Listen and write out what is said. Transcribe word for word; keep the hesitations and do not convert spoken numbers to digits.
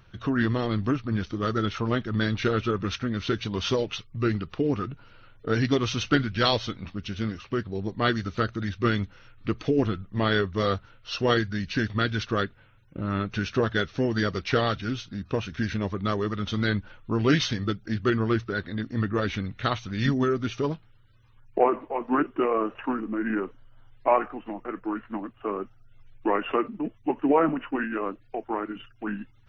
A Courier Mail in Brisbane yesterday that a Sri Lankan man charged over a string of sexual assaults being deported. Uh, he got a suspended jail sentence, which is inexplicable, but maybe the fact that he's being deported may have uh, swayed the Chief Magistrate uh, to strike out four of the other charges. The prosecution offered no evidence and then released him, but he's been released back in immigration custody. Are you aware of this fella? I've, I've read uh, through the media articles and I've had a briefing on it, uh, Ray. So, look, the way in which we uh, operate is we